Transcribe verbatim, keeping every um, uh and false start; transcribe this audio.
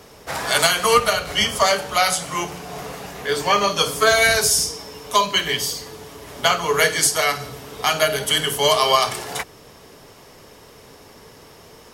And I know that B five Plus Group is one of the first companies that will register under the twenty-four hour